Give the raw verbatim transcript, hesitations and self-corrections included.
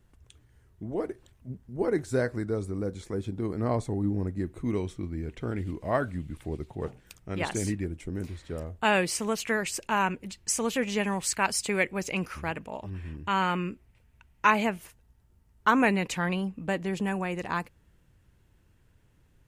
What what exactly does the legislation do? And also, we want to give kudos to the attorney who argued before the court. I understand yes. he did a tremendous job. Oh, Solicitor um, Solicitor General Scott Stewart was incredible. Mm-hmm. Um, I have, I'm an attorney, but there's no way that I